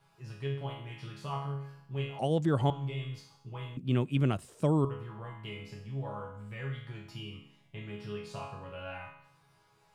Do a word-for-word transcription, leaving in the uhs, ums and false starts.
is a good point in Major League Soccer. Win all of your home games, win, you know, even a third of your road games, and you are a very good team in Major League Soccer where they're at.